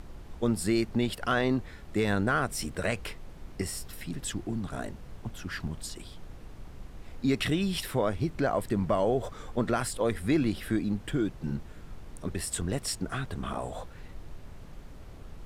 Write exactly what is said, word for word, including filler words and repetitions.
Und seht nicht ein, der Nazi-Dreck ist viel zu unrein und zu schmutzig. Ihr kriecht vor Hitler auf dem Bauch und lasst euch willig für ihn töten. Und bis zum letzten Atemhauch